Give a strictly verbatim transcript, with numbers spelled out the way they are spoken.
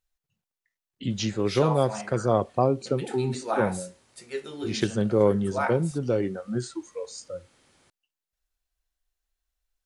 I dziwożona wskazała palcem ową stronę, gdzie się znajdował niezbędny dla jej namysłów rozstaj.